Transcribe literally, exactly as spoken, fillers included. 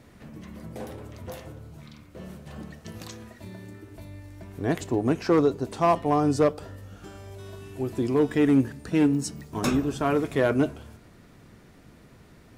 Next, we'll make sure that the top lines up with the locating pins on either side of the cabinet.